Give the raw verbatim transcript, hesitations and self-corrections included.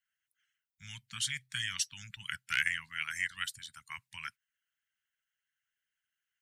Mutta sitten jos tuntuu, että ei ole vielä hirveästi sitä kappaletta,